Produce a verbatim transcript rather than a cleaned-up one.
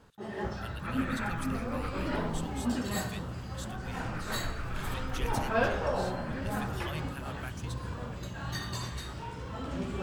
Jet engines, high-powered batteries.